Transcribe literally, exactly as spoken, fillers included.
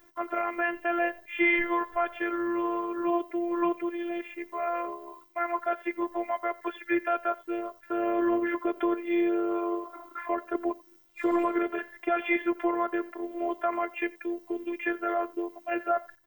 Antrenamentele și vor face lotul, loturile și bă, mai mult ca sigur vom avea posibilitatea să, să luăm jucători uh, foarte buni. Și eu nu mă grăbesc, chiar și sub forma de împrumut am acceptul conduceri de la domnul Mezac.